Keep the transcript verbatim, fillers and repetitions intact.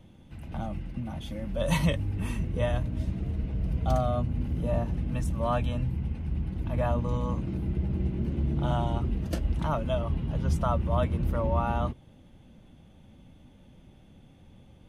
Um, I'm not sure, but yeah. Um, yeah, miss vlogging. I got a little, uh, I don't know. I just stopped vlogging for a while.